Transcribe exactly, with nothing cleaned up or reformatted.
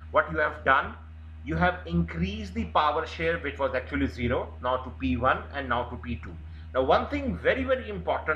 what you have done, you have increased the power share, which was actually zero, now to P one and now to P two. Now one thing very very important